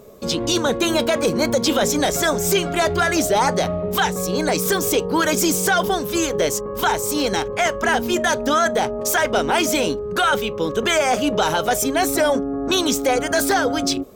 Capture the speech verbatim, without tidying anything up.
E mantenha a caderneta de vacinação sempre atualizada. Vacinas são seguras e salvam vidas. Vacina é pra vida toda. Saiba mais em gov ponto br barra vacinação. Ministério da Saúde.